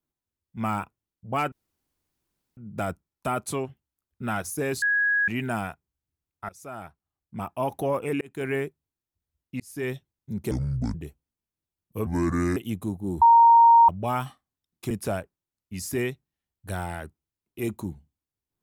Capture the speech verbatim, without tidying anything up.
ma gbadatatụ na Celsius iri na asaa ma ọ kụọ elekere ise nke mgbede. Obere ikuku agba kilomita ise ga-eku